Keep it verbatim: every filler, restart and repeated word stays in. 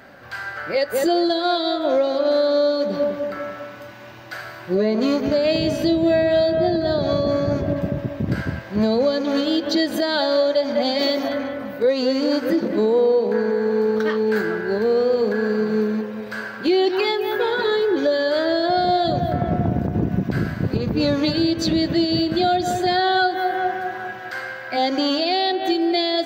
It's a long road when you face the world alone. No one reaches out a hand for you to hold. You can find love if you reach within yourself, and the emptiness